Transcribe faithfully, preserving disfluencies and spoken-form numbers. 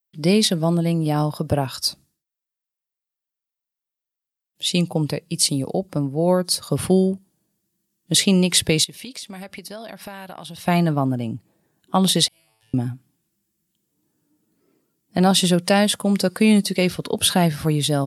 deze wandeling jou gebracht? Misschien komt er iets in je op, een woord, gevoel. Misschien niks specifieks, maar heb je het wel ervaren als een fijne wandeling. Alles is prima. En als je zo thuis komt, dan kun je natuurlijk even wat opschrijven voor jezelf.